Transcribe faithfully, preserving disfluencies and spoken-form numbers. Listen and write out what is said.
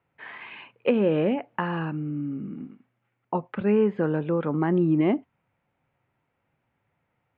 e um, ho preso le loro manine